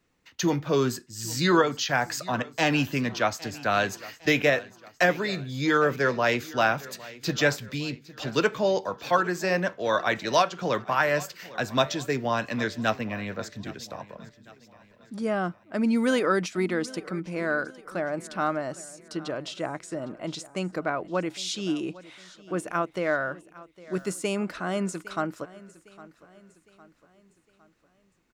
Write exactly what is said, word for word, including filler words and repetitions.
to impose zero checks on anything a justice does. They get every year of their life left to just be political or partisan or ideological or biased as much as they want, and there's nothing any of us can do to stop them. Yeah. I mean, you really urged readers to compare Clarence Thomas to Judge Jackson and just think about what if she was out there with the same kinds of conflict.